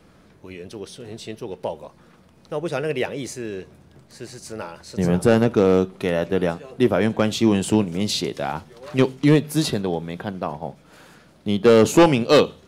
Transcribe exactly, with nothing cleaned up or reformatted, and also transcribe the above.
委员做过先先做过报告。那我不晓得那个两亿是是是指哪？是指哪你们在那个给来的两立法院关系文书里面写的啊？有因为之前的我没看到哈，你的说明二